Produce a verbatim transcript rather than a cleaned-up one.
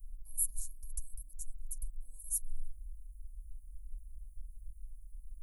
else I shouldn't have taken the trouble to come all this way.